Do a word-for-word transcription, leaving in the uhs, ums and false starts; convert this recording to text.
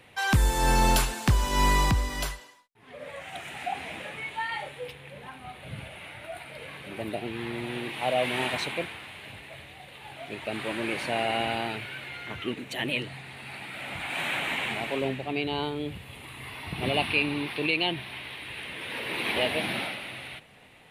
Magandang araw mga kasupot. Welcome po muli sa aking channel. Nakakulong po kami ng malalaking tulingan. Kaya po,